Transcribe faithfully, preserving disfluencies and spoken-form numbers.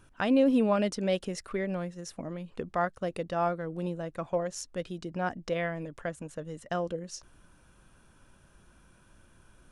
I knew he wanted to make his queer noises for me, to bark like a dog or whinny like a horse, but he did not dare in the presence of his elders.